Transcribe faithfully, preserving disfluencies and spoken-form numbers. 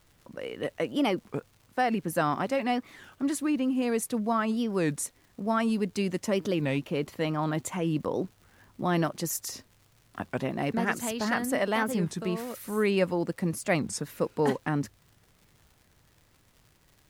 you know, fairly bizarre. I don't know. I'm just reading here as to why you would, why you would do the totally naked thing on a table. Why not just, I, I don't know, perhaps Meditation, perhaps it allows him to thoughts. be free of all the constraints of football and